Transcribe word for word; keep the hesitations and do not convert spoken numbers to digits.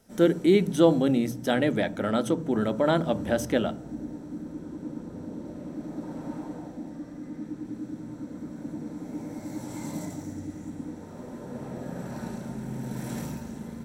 तर एक जो मनीस जाणें व्याकरणाचो पूर्णपणान अभ्यास केला